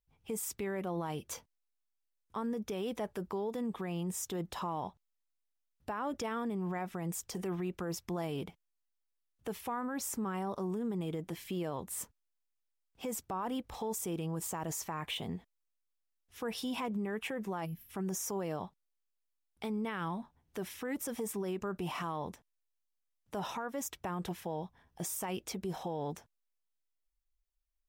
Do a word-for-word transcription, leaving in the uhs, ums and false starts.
his spirit alight. On the day that the golden grain stood tall, bow down in reverence to the reaper's blade. The farmer's smile illuminated the fields, his body pulsating with satisfaction. For he had nurtured life from the soil, and now the fruits of his labor beheld, the harvest bountiful, a sight to behold.